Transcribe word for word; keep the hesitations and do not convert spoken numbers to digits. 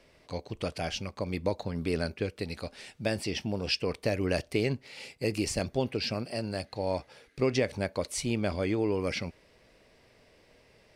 A kutatásnak, ami Bakonybélen történik a bencés monostor területén. Egészen pontosan ennek a projektnek a címe, ha jól olvasom,